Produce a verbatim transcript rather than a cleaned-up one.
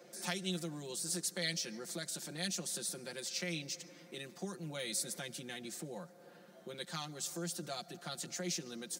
tightening of the rules, this expansion reflects a financial system that has changed in important ways since nineteen ninety-four, when the Congress first adopted concentration limits